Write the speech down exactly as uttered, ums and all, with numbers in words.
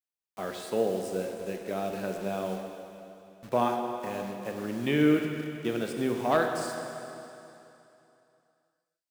our souls that, that God has now bought and, and renewed, given us new hearts,